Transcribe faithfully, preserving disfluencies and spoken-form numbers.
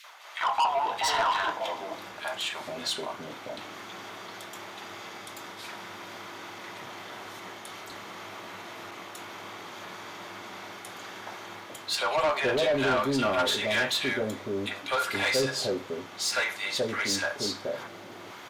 What is hell? Patch on this one. So what I'm going to do now is I'm actually going to, in both cases, save these presets.